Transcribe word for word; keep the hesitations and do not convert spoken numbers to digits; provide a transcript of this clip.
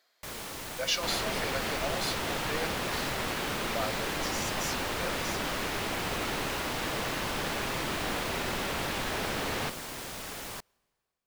La chanson fait référence au père de la